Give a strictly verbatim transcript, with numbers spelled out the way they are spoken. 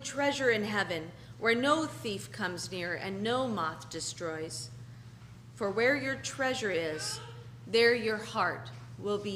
treasure in heaven, where no thief comes near and no moth destroys. For where your treasure is, there your heart will be